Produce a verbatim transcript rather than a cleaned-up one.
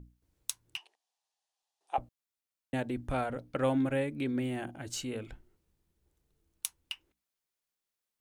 Apar nyadipar romre gi mia achiel.